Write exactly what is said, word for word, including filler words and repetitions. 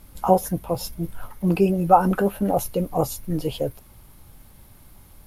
Außenposten, um gegenüber Angriffen aus dem Osten sicher